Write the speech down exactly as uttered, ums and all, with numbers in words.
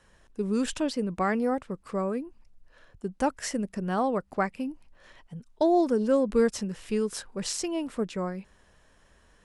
The roosters in the barnyard were crowing, the ducks in the canal were quacking, and all the little birds in the fields were singing for joy.